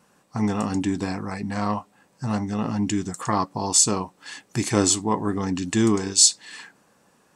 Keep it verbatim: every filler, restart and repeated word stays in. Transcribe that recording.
I'm going to undo that right now, and I'm going to undo the crop also, because what we're going to do is